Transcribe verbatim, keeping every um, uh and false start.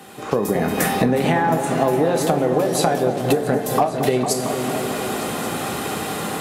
program, and they have a list on their website of different updates